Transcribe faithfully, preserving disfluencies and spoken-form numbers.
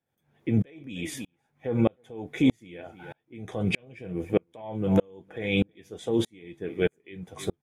In babies, hematochezia in conjunction with abdominal pain is associated with intoxication.